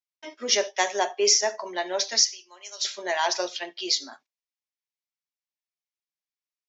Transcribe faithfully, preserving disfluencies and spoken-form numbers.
Hem projectat la peça com la nostra cerimònia dels funerals del franquisme.